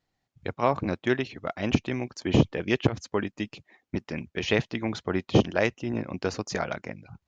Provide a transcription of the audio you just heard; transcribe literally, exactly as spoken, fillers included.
Wir brauchen natürlich Übereinstimmung zwischen der Wirtschaftspolitik mit den beschäftigungspolitischen Leitlinien und der Sozialagenda.